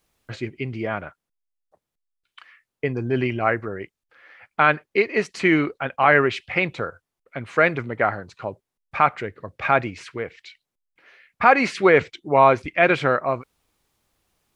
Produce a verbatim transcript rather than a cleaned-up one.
University of Indiana in the Lilly Library. And it is to an Irish painter and friend of McGahern's called Patrick or Paddy Swift. Paddy Swift was the editor of